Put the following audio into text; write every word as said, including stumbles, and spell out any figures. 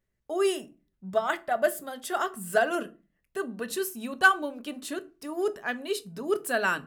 اوے، باتھ ٹبس منٛز چھ اکھ زلُر تہٕ بہٕ چھس یوٗتاہ ممکن چھ تیوٗت امہ نش دوٗر ژلان۔